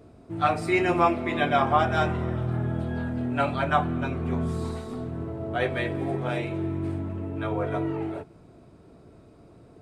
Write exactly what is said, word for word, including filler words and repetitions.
Ang sino mang pinanahanan ng anak ng Diyos ay may buhay na walang hanggan.